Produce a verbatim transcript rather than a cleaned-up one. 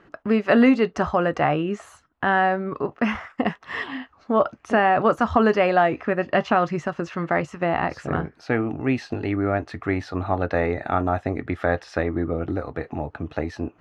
we've alluded to holidays. Um, what uh, what's a holiday like with a, a child who suffers from very severe eczema? So, so recently we went to Greece on holiday, and I think it'd be fair to say we were a little bit more complacent